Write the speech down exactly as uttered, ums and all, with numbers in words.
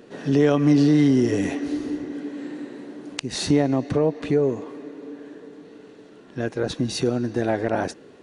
le omilie che siano proprio la trasmissione della grazia.